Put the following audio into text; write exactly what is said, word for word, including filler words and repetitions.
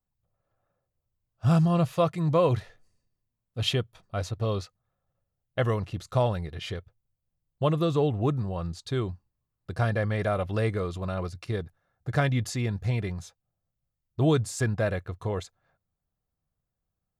I'm on a fucking boat. A ship, I suppose. Everyone keeps calling it a ship. One of those old wooden ones, too. The kind I made out of Legos when I was a kid. The kind you'd see in paintings. The wood's synthetic, of course.